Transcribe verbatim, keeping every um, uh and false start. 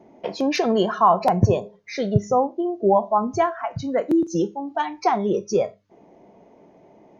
海军胜利号战舰是一艘英国皇家海军的一级风帆战列舰。